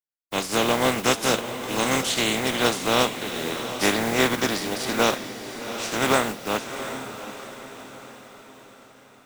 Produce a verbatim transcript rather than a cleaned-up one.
pazarlamanın data kullanım şeyini biraz daha e, derinleyebiliriz. Mesela şunu ben daha